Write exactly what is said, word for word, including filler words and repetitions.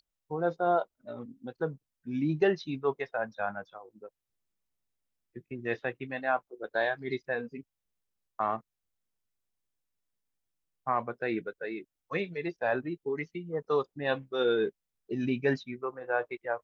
थोड़ा सा अ, मतलब लीगल चीजों के साथ जाना चाहूंगा, क्योंकि जैसा कि मैंने आपको बताया मेरी सैलरी। हाँ। हाँ बताइए बताइए। वही मेरी सैलरी थोड़ी सी है, तो उसमें अब इलीगल चीजों में जाके क्या